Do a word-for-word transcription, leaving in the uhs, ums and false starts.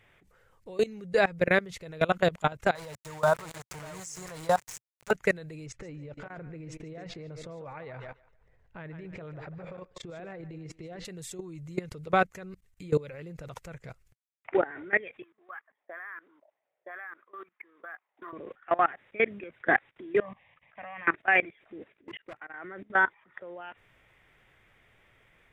oo in muddo ah barnaamijka nagala qayb qaata ayaa jawaabo iyo talooyin siinaya dadkana dhageysta iyo qaar dhageystayaasheena soo wacay ah. aan idin kala dhaxbaxo su'aalaha ay dhageystayaashana soo weydiiyeen toddobaadkan iyo warcelinta dhakhtarka. waa magacaygu waa salaan salaan oo jooga hawaa hergebka iyo coronavirusku isku calaamadba waa